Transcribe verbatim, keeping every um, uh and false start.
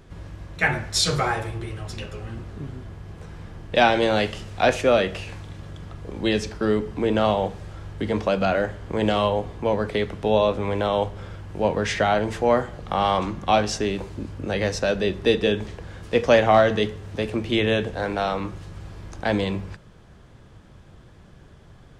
kind of surviving, being able to get the win. Mm-hmm. Yeah, I mean, like, I feel like we as a group, we know we can play better. We know what we're capable of, and we know what we're striving for. Um, obviously, like I said, they, they did, they played hard, they, they competed, and, um, I mean,